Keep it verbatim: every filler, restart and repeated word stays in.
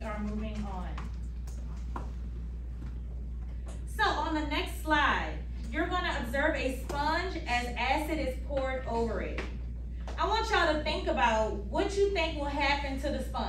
are moving on. So on the next slide, you're going to observe a sponge as acid is poured over it. I want y'all to think about what you think will happen to the sponge.